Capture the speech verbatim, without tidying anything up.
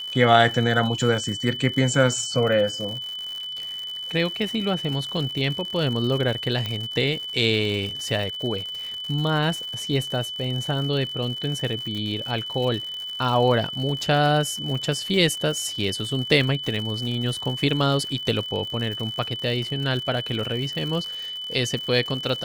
que va a detener a muchos de asistir. ¿Qué piensas sobre eso? Creo que si lo hacemos con tiempo podemos lograr que la gente eh, se adecue. Más si estás pensando de pronto en servir alcohol. Ahora, muchas, muchas fiestas, si eso es un tema y tenemos niños confirmados y te lo puedo poner en un paquete adicional para que lo revisemos, eh, se puede contratar